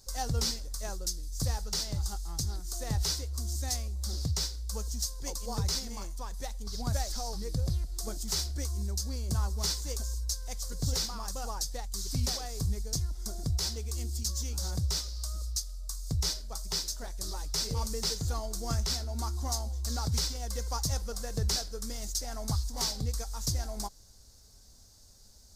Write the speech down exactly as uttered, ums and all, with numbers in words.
Element, element, Savalanche, uh-huh, uh-huh. Sav Sick Hussein. What you spit in the wind might fly back in your face, nigga. What you spit in the wind, nine one six. Extra clip might fly back in your face, nigga. Nigga M T G. About to get it cracking like this. I'm in the zone, one hand on my chrome, and I'll be damned if I ever let another man stand on my throne. Nigga, I stand on my